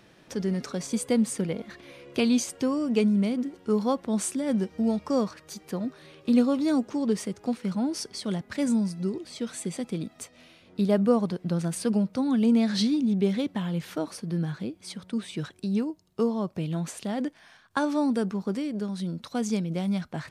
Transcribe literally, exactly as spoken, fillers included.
de notre système solaire. Callisto, Ganymède, Europe, Encelade ou encore Titan, il revient au cours de cette conférence sur la présence d'eau sur ces satellites. Il aborde dans un second temps l'énergie libérée par les forces de marée, surtout sur Io, Europe et l'Encelade, avant d'aborder dans une troisième et dernière partie